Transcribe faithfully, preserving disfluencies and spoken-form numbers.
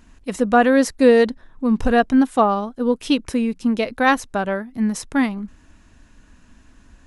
If the butter is good when put up in the fall, it will keep till you can get grass butter in the spring.